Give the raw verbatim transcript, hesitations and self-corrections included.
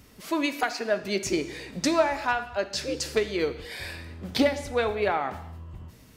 Funmi Fashion and Beauty, do I have a treat for you? Guess where we are?